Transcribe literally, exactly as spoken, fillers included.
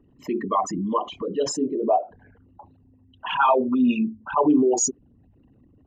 think about it much, but just thinking about how we how we more